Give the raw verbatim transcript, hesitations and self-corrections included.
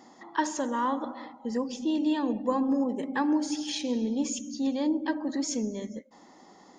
Aslaḍ d uktili n wammud am usekcem n yisekkilen akked usenned.